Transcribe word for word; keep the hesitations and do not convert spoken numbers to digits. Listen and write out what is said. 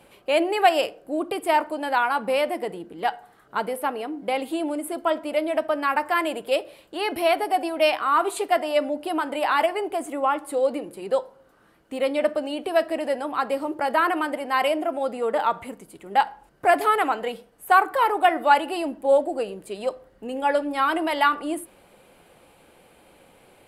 എന്നിവയെ കൂട്ടിച്ചേർക്കുന്നതാണ് ഭേദഗതി ബില്ല്. അതേസമയം ഡൽഹി മുനിസിപ്പൽ തിരഞ്ഞെടുപ്പ് നടക്കാനിരിക്കെ ഈ ഭേദഗതിയുടെ ആവശ്യകതയെ മുഖ്യമന്ത്രി അരവിന്ദ് കെജ്രിവാൾ ചോദ്യം ചെയ്തു. തിരഞ്ഞെടുപ്പ് നീട്ടിവെക്കരുതെന്നും അദ്ദേഹം പ്രധാനമന്ത്രി നരേന്ദ്രമോദിയോട് അഭ്യർത്ഥിച്ചിട്ടുണ്ട്. പ്രധാനമന്ത്രി, സർക്കാരുകൾ വരികയും പോകുകയും ചെയ്യും. നിങ്ങളും ഞാനുമെല്ലാം ഈ